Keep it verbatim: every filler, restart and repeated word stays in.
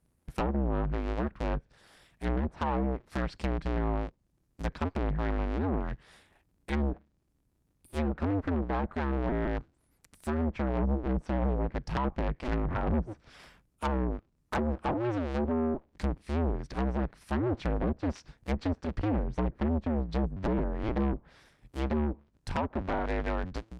photo of who you worked with. And that's how I first came to know the company who I know more. And, you know, coming from a background where furniture wasn't necessarily like a topic in our house, um, I was always a little confused. I was like, furniture, that just, it just appears. Like, furniture is just there. You don't, you don't talk about it or d-